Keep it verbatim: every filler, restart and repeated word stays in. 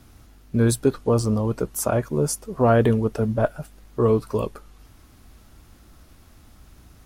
Nisbet was a noted cyclist, riding with the Bath Road Club.